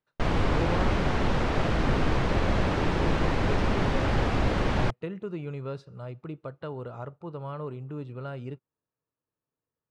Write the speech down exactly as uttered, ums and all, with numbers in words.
tell to the universe நான் இப்படிப்பட்ட ஒரு அற்புதமான ஒரு இண்டிவிஜுவலா இருக்